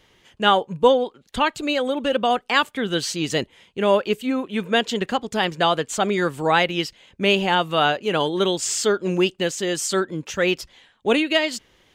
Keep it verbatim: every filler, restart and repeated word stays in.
Now, Bo, talk to me a little bit about after the season. You know, if you, you've mentioned a couple times now that some of your varieties may have, uh, you know, little certain weaknesses, certain traits. What do you guys